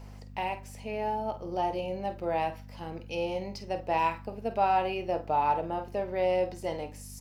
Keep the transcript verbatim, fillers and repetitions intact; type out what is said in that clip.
Exhale, letting the breath come into the back of the body, the bottom of the ribs, and expand.